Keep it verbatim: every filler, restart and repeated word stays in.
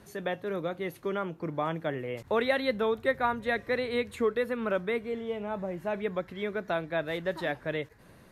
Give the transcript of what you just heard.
इससे बेहतर होगा कि इसको ना हम कुर्बान कर ले। और यार ये दाऊद के काम चेक करे, एक छोटे से मुरब्बे के लिए ना भाई साहब ये बकरियों का तंग कर रहा है। इधर चेक करे,